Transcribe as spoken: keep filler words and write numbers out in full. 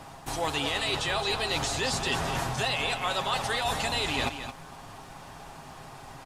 Before the N H L even existed, they are the Montreal Canadiens.